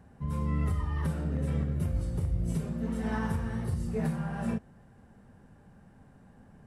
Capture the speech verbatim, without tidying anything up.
Something I just got